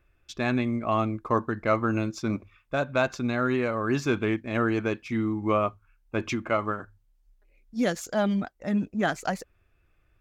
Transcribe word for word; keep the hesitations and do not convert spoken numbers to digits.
standing on corporate governance, and that that's an area, or is it an area that you uh, that you cover? Yes, um, and yes, I